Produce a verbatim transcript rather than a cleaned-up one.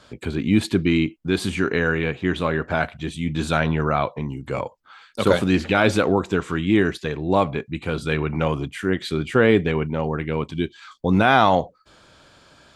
because it used to be, this is your area. Here's all your packages. You design your route and you go. Okay. So for these guys that worked there for years, they loved it because they would know the tricks of the trade. They would know where to go, what to do. Well, now